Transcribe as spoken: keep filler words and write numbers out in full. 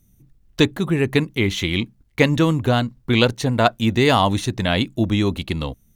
തെക്കുകിഴക്കൻ ഏഷ്യയിൽ കെൻ്റോൻഗാൻ പിളർച്ചെണ്ട ഇതേ ആവശ്യത്തിനായി ഉപയോഗിക്കുന്നു.